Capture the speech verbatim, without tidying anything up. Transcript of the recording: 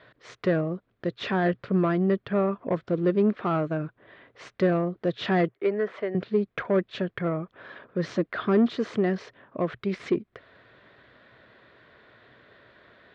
Still the child reminded her of the living father. Still the child innocently tortured her with the consciousness of deceit.